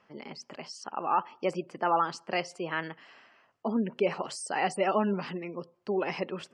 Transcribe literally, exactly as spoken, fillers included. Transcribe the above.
stressaavaa. Ja sitten se tavallaan stressihän on kehossa ja se on vähän niin kuin tulehdusta.